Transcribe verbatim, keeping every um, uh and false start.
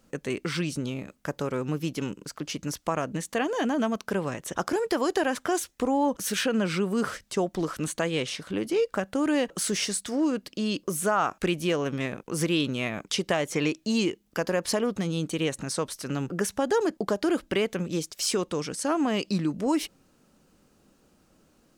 этой жизни, которую мы видим исключительно с парадной стороны, она нам открывается. А кроме того, это рассказ про совершенно живых, теплых, настоящих людей, которые существуют и за пределами зрения читателей, и которые абсолютно неинтересны собственным господам, у которых при этом есть все то же самое, и любовь,